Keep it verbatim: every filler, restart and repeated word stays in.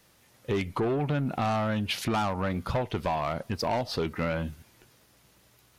A golden orange flowering cultivar is also grown.